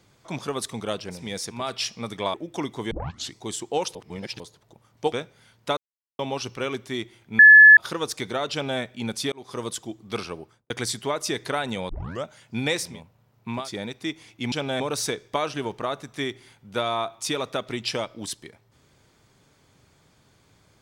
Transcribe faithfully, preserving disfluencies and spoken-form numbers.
hrvatskom građaninu smije se mač nad glavu. Ukoliko vjerovnici koji su oštećeni u postupku pogube, tada to može preliti na hrvatske građane i na cijelu hrvatsku državu. Dakle, situacija je krajnje odgovorna, ne smije cijeniti i mora se pažljivo pratiti da cijela ta priča uspije.